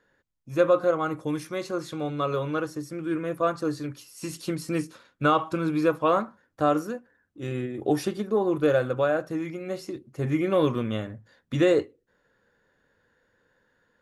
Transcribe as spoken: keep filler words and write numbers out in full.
Size bakarım, hani konuşmaya çalışırım onlarla. Onlara sesimi duyurmaya falan çalışırım. Ki siz kimsiniz? Ne yaptınız bize falan tarzı. Ee, o şekilde olurdu herhalde. Bayağı tedirginleştir tedirgin olurdum yani. Bir de